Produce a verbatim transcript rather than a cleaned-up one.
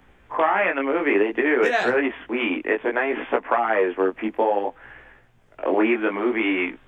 cry in the movie. They do. Yeah. It's really sweet. It's a nice surprise where people leave the movie